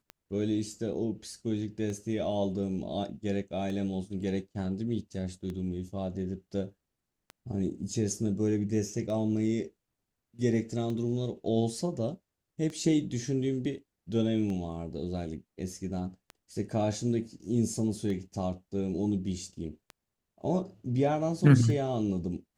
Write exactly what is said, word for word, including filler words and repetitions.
Böyle işte o psikolojik desteği aldığım, a- gerek ailem olsun gerek kendim ihtiyaç duyduğumu ifade edip de hani içerisinde böyle bir destek almayı gerektiren durumlar olsa da hep şey düşündüğüm bir dönemim vardı özellikle eskiden. İşte karşımdaki insanı sürekli tarttığım, onu biçtiğim. Ama bir yerden Hı sonra hı. şeyi anladım.